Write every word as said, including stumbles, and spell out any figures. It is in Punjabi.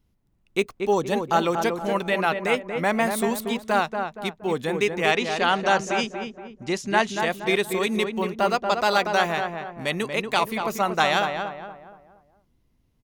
ਇੱਕ ਭੋਜਨ ਆਲੋਚਕ ਹੋਣ ਦੇ ਨਾਤੇ, ਮੈਂ ਮਹਿਸੂਸ ਕੀਤਾ ਕਿ ਭੋਜਨ ਦੀ ਤਿਆਰੀ ਸ਼ਾਨਦਾਰ ਸੀ, ਜਿਸ ਨਾਲ ਸ਼ੈੱਫ ਦੀ ਰਸੋਈ ਨਿਪੁੰਨਤਾ ਦਾ ਪਤਾ ਲੱਗਦਾ ਹੈ। ਮੈਨੂੰ ਇਹ ਕਾਫ਼ੀ ਪਸੰਦ ਆਇਆ।